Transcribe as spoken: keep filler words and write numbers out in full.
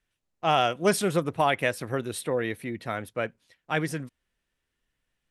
Uh, listeners of the podcast have heard this story a few times, but I was in